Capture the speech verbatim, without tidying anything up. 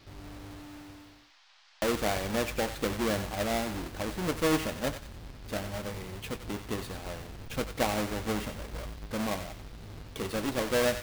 就係 Matchbox 嘅 U M 牌啦，而頭先嘅 version 咧就係、是、我哋出碟嘅時候出街個 version 嚟嘅。咁啊，其實呢首歌咧